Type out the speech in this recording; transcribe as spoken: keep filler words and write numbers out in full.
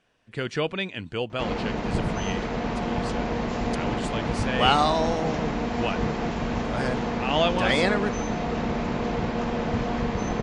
Coach opening, and Bill Belichick is a free agent. That's what he said. I would just like to say. Well. What? Go ahead. All I want Diana. To